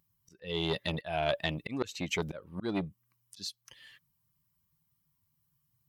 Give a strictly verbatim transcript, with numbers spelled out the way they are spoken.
a an uh, an English teacher that really just